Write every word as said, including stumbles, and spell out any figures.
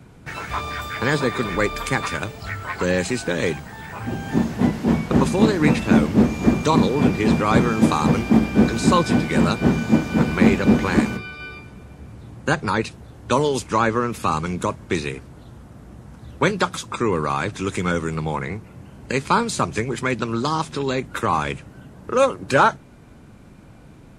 And as they couldn't wait to catch her, there she stayed. But before they reached home, Donald and his driver and fireman consulted together and made a plan. That night, Donald's driver and fireman got busy. When Duck's crew arrived to look him over in the morning, they found something which made them laugh till they cried. "Look, Duck!